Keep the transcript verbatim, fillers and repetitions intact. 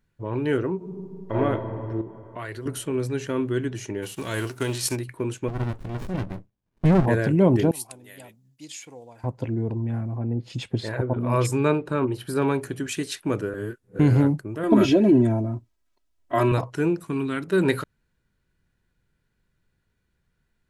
Anlıyorum ama bu ayrılık sonrasında şu an böyle düşünüyorsun. Ayrılık öncesindeki konuşmaları hatırlasana bir. Yok, Neler hatırlıyorum canım. demiştin Hani ya yani. bir sürü olay hatırlıyorum yani. Hani hiçbirisi Yani kafamdan çıkmıyor. ağzından tam hiçbir zaman kötü bir şey çıkmadı e, Hı hı. hakkında Tabii ama canım yani. Ya, anlattığın konularda ne kadar